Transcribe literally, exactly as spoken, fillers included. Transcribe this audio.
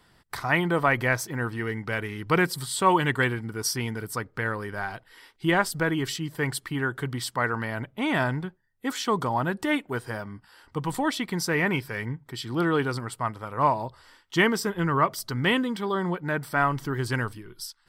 kind of, I guess, interviewing Betty, but it's so integrated into the scene that it's like barely that. He asks Betty if she thinks Peter could be Spider-Man and if she'll go on a date with him. But before she can say anything, because she literally doesn't respond to that at all, Jameson interrupts, demanding to learn what Ned found through his interviews.